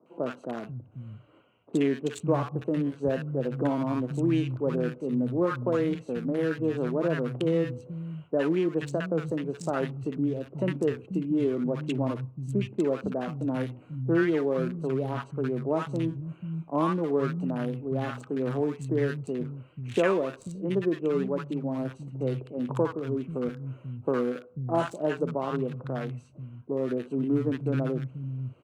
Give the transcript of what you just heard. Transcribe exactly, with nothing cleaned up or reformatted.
but uh, to just drop the things that, that have gone on this week, whether it's in the workplace or marriages or whatever, kids, that we would just set those things aside to be attentive to you and what you want to speak to us about tonight through your word. So we ask for your blessing on the word tonight. We ask for your Holy Spirit to show us individually what you want us to take, and corporately for, for us as the body of Christ. Lord, as we move into another